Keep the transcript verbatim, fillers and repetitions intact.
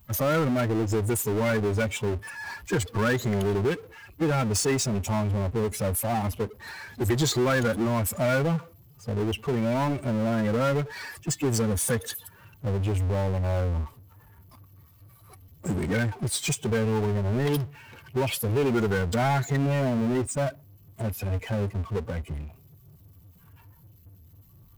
If I ever make it look as if the wave is actually just breaking a little bit, a bit hard to see sometimes when I work so fast, but if you just lay that knife over, so we're just putting it on and laying it over, just gives that effect of it just rolling over. There we go, that's just about all we're going to need. Lost a little bit of our dark in there underneath that, that's okay, we can put it back in.